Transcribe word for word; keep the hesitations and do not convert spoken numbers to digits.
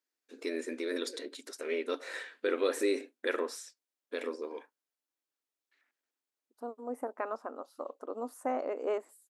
tiene sentido de los chanchitos también y todo, pero pues sí, perros, perros no. Son muy cercanos a nosotros, no sé, es